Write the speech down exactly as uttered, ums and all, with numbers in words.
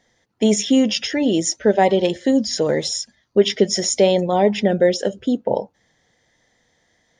These huge trees provided a food source which could sustain large numbers of people.